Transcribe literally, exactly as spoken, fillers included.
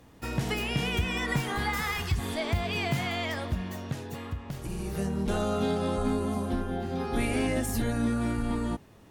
Feeling like yourself. Even though we're through.